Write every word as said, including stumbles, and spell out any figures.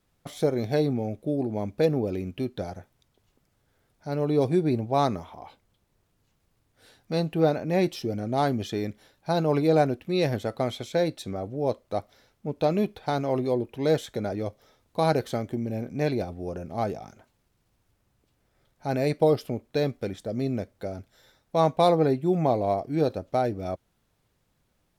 Asserin heimoon kuuluvan Penuelin tytär. Hän oli jo hyvin vanha. Mentyään neitsyönä naimisiin hän oli elänyt miehensä kanssa seitsemän vuotta, mutta nyt hän oli ollut leskenä jo kahdeksankymmentäneljä vuoden ajan. Hän ei poistunut temppelistä minnekään, vaan palveli Jumalaa yötä päivää.